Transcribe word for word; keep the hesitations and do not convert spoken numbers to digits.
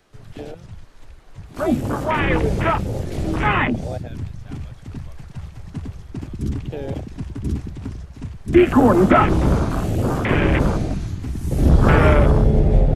Break the wire with truck! Right! Okay. Decoy is up!